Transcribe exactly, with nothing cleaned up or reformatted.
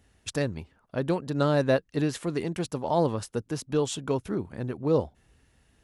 Understand me. I don't deny that it is for the interest of all of us that this bill should go through, and it will.